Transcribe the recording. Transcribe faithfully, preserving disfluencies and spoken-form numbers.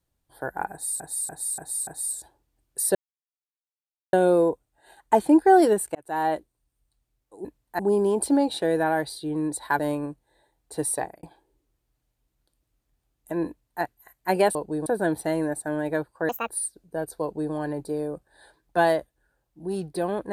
for us. So, so I think really this gets at, we need to make sure that our students have something to say. And I, I guess what we, as I'm saying this, I'm like, of course, that's, that's what we want to do. But we don't